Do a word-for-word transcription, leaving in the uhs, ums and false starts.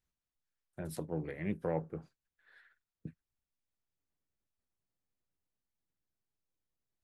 senza problemi proprio.